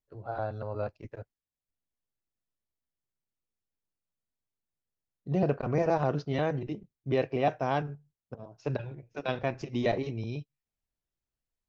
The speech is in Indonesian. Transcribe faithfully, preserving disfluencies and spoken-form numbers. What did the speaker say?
Tuhan semoga gitu. Dia ngadep kamera harusnya, jadi biar kelihatan. Nah, sedang, sedangkan si dia ini